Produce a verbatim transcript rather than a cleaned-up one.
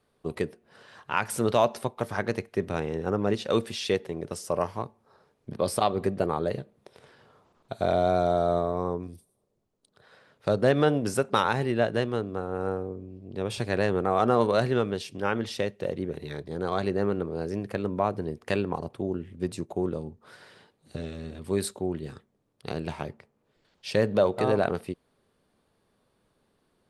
وكده، عكس ما تقعد تفكر في حاجة تكتبها. يعني انا ماليش قوي في الشاتنج ده الصراحة، بيبقى صعب جدا عليا. آم، فدايما بالذات مع اهلي، لا دايما ما يا باشا كلام. انا انا واهلي ما مش بنعمل شات تقريبا. يعني انا واهلي دايما لما عايزين نكلم بعض نتكلم على طول فيديو كول او فويس كول يعني، اقل حاجة. شات بقى وكده اه لا ما في.